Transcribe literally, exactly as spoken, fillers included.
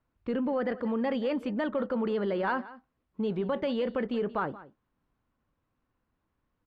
திரும்புவதற்கு முன்னர் ஏன் சிக்னல் கொடுக்க முடியவில்லையா? நீ விபத்தை ஏற்படுத்தி இருப்பாய்.